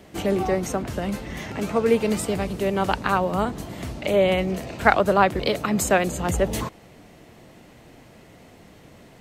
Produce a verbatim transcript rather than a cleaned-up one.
Clearly doing something. I'm probably going to see if I can do another hour in Pret or the library. It, I'm so indecisive.